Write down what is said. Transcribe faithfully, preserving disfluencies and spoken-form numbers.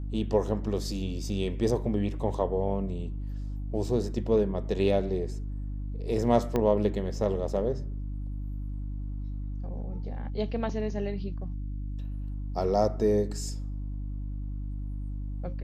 Y por ejemplo, si, si empiezo a convivir con jabón y uso ese tipo de materiales, es más probable que me salga, ¿sabes? Oh, ya. ¿Y a qué más eres alérgico? A látex.